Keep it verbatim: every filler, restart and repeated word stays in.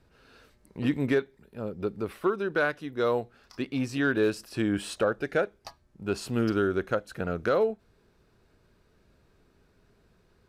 You can get, uh, the, the further back you go, the easier it is to start the cut, the smoother the cut's gonna go.